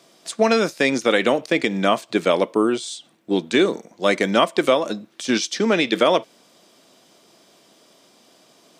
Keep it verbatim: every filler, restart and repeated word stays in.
It's one of the things that I don't think enough developers will do. Like enough develop, there's too many developers.